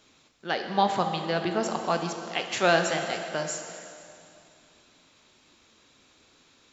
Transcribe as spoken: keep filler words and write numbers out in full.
like more familiar because of all these actress and actors